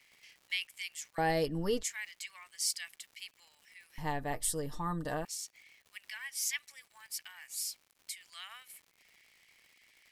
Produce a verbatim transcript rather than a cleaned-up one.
make things right, and we try to do all this stuff to people who have actually harmed us, when God simply wants us to love